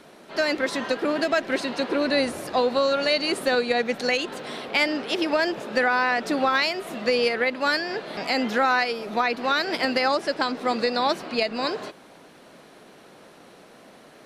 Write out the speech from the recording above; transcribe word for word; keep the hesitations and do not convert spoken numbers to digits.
In prosciutto crudo, but prosciutto crudo is over already, so you're a bit late. And if you want, there are two wines, the red one and dry white one, and they also come from the north, Piedmont.